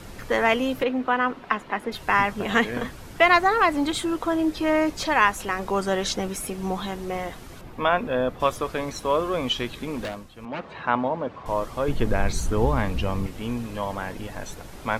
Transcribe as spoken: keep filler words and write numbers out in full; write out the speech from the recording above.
ولی فکر میکنم از پسش بر بیان. به نظرم از اینجا شروع کنیم که چرا اصلا گزارش نویسی مهمه. من پاسخ این سوال رو این شکلی میدم که ما تمام کارهایی که در سئو انجام میدیم نامرئی هستن. من